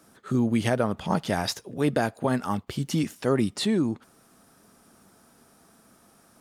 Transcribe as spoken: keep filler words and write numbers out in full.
who we had on the podcast way back when on P T thirty-two.